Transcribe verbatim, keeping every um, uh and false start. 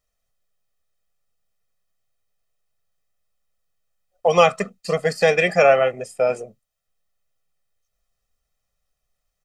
Onu artık profesyonellerin karar vermesi lazım.